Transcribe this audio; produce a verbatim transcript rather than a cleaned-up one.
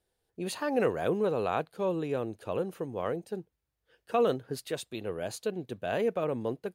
He was hanging around with a lad called Leon Cullen from Warrington. Cullen has just been arrested in Dubai about a month ago.